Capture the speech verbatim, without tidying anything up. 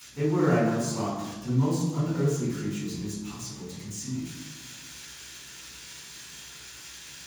They were, I now saw, the most unearthly creatures it is possible to conceive.